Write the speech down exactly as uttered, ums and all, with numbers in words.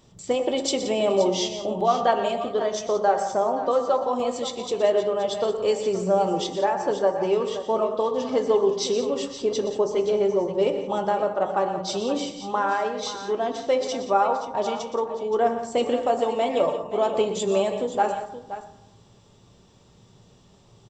Sempre tivemos um bom andamento durante toda a ação. Todas as ocorrências que tiveram durante todos esses anos, graças a Deus, foram todos resolutivos, que a gente não conseguia resolver, mandava para Parintins, mas durante o festival a gente procura sempre fazer o melhor para o atendimento das